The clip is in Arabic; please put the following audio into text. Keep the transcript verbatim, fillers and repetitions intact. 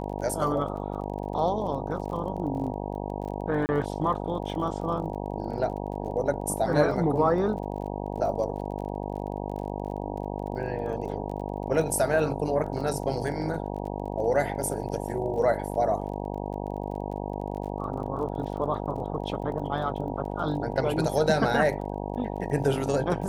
مثلا أنا آه جهاز كهربي. آه سمارت ووتش مثلا. لا بقول لك تستعملها آه لما تكون. موبايل. لا برضه يعني بقول لك تستعملها لما تكون وراك مناسبة مهمة، أو رايح مثلا انترفيو، رايح فرح. أنا بروح الفرح ما باخدش حاجة معايا عشان بتقل. انت مش بتاخدها معاك. انت مش بتاخدها.